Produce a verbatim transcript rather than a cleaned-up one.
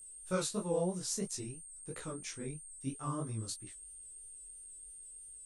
First of all, the city, the country, the army must be